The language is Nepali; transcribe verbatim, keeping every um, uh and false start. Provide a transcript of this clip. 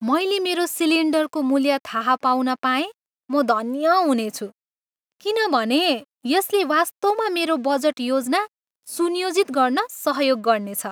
मैले मेरो सिलिन्डरको मूल्य थाहा पाउन पाए म धन्य हुनेछु किनभने यसले वास्तवमा मेरो बजट योजना सुनियोजित गर्न सहयोग गर्नेछ।